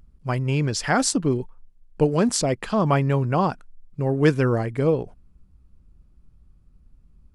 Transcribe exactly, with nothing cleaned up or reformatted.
My name is Hassebu, but whence I come I know not, nor whither I go.